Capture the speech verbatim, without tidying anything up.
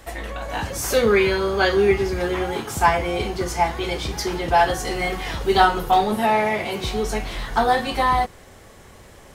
About that. Surreal. Like, we were just really really excited and just happy that she tweeted about us, and then we got on the phone with her and she was like, I love you guys.